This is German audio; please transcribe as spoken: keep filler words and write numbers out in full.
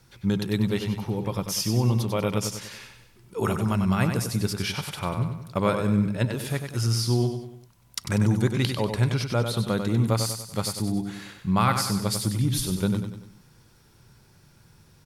mit irgendwelchen Kooperationen und so weiter, das, oder wo man meint, dass die das geschafft haben. Aber im Endeffekt ist es so, wenn du wirklich authentisch bleibst und bei dem, was, was du magst und was du liebst und wenn du